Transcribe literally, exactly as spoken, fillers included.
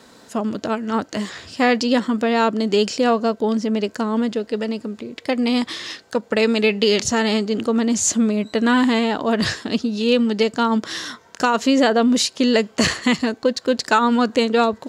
Form उतारना होता है। खैर जी, यहाँ पर आपने देख लिया होगा कौन से मेरे काम है जो कि मैंने कंप्लीट करने हैं। कपड़े मेरे ढेर सारे हैं जिनको मैंने समेटना है, और ये मुझे काम काफ़ी ज़्यादा मुश्किल लगता है। कुछ कुछ काम होते हैं जो आपको